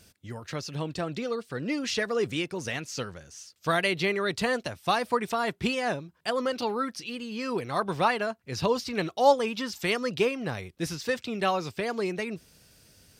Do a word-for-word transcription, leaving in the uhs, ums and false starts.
your trusted hometown dealer for new Chevrolet vehicles and service. Friday, January tenth at five forty-five p.m., Elemental Roots E D U in Arbor Vitae is hosting an all-ages family game night. This is fifteen dollars a family, and they can